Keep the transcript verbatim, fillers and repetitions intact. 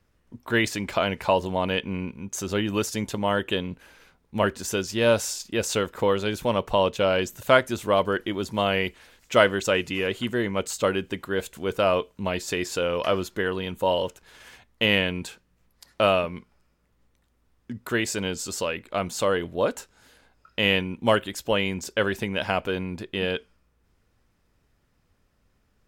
Grayson kind of calls him on it and says, "Are you listening to Mark?" And Mark just says, "Yes, yes, sir, of course. I just want to apologize. The fact is, Robert, it was my driver's idea. He very much started the grift without my say-so. I was barely involved." And um, Grayson is just like, "I'm sorry, what?" And Mark explains everything that happened. It